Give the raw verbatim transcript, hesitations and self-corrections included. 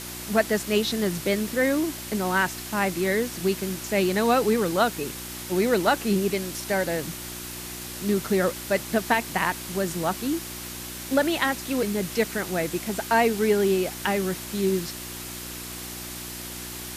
what this nation has been through in the last five years, we can say, you know what, we were lucky. We were lucky he didn't start a nuclear, but the fact that was lucky. Let me ask you in a different way, because I really, I refuse